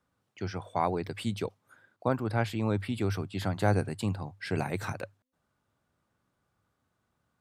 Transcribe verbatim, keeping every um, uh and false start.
就是华为的 P 九。关注它是因为 P 九 手机上加载的镜头是徕卡的。